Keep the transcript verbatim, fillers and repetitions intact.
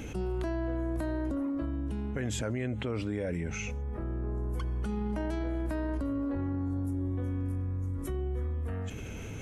Pensamientos diarios.